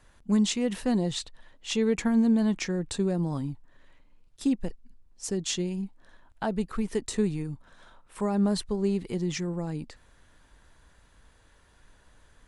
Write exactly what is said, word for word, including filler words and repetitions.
When she had finished, she returned the miniature to Emily. "Keep it," said she. "I bequeath it to you, for I must believe it is your right."